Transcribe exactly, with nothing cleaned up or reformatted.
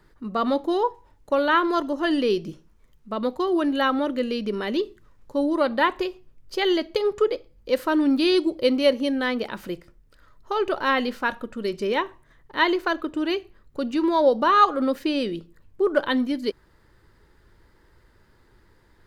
Bamako ko laamorgo hol leydi? Bamako woni laamorgo leydi Mali ko wuro date celle tengtude e fanu njeygu e nder hinnange Afrique. Holto Ali Farka Touré jeya? Ali Farka Touré ko jumowo baawɗo no feewi ɓurɗo andirde